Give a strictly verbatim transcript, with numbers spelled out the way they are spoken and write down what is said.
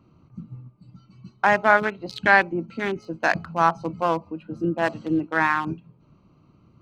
I have already described the appearance of that colossal bulk which was embedded in the ground.